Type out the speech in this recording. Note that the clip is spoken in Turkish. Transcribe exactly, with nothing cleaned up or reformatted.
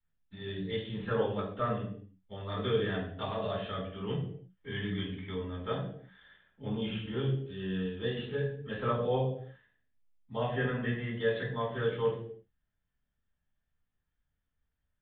e, eşcinsel olmaktan onlarda öyle yani daha da aşağı bir durum. Öyle gözüküyor onlarda. Onu işliyor. E, ve işte mesela o mafyanın dediği gerçek mafya short